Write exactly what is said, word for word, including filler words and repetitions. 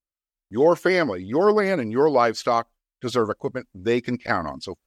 Your family, your land, and your livestock deserve equipment they can count on. So